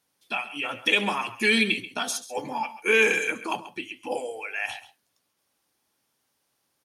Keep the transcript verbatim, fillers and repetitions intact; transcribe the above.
ja tema küünitas oma öökapi poole.